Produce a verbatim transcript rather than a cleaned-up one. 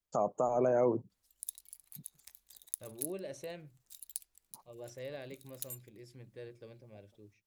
صعبتها عليا أوي. طب قول اسامي، الله سهل عليك مثلا في الاسم التالت لو انت معرفتوش.